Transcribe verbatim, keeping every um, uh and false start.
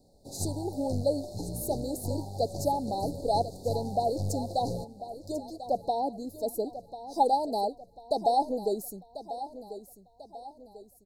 ਸ਼ੁਰੂ ਹੋਣ ਲਈ ਸਮੇਂ ਸਿਰ ਕੱਚਾ ਮਾਲ ਪ੍ਰਾਪਤ ਕਰਨ ਬਾਰੇ ਚਿੰਤਾ ਹੈ, ਕਿਉਂਕਿ ਕਪਾਹ ਦੀ ਫਸਲ ਹੜ੍ਹਾਂ ਨਾਲ ਤਬਾਹ ਹੋ ਗਈ ਸੀ ਤਬਾਹ ਹੋ ਗਈ ਸੀ ਤਬਾਹ ਹੋ ਗਈ ਸੀ